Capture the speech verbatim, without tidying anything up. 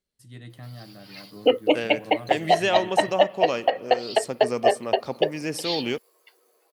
gereken yerler ya. Doğru diyorsun. Evet. Hem vize alması daha kolay e, Sakız Adası'na. Kapı vizesi oluyor.